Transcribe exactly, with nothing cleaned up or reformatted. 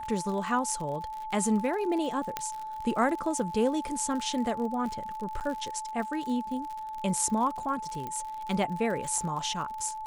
doctor's little household, as in very many others, the articles of daily consumption that were wanted were purchased every evening in small quantities and at various small shops.